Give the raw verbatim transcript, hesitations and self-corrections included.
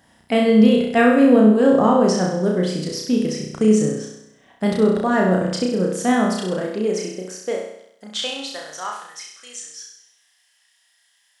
And indeed, everyone will always have the liberty to speak as he pleases, and to apply what articulate sounds to what ideas he thinks fit, and change them as often as he pleases.